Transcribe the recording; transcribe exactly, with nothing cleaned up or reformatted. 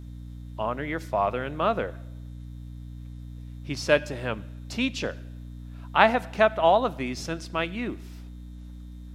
Honor your father and mother." He said to him, "Teacher, I have kept all of these since my youth."